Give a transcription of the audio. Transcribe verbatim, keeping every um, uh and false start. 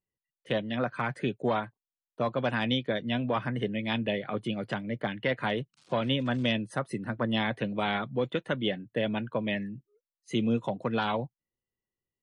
แถมยังราคาถูกกว่าต่อกับปัญหานี้ก็ยังบ่ทันเห็นหน่วยงานใดเอาจริงเอาจังในการแก้ไขเพราะนี่มันแม่นทรัพย์สินทางปัญญาถึงว่าบ่จดทะเบียนแต่มันก็แม่นสีมือของคนลาว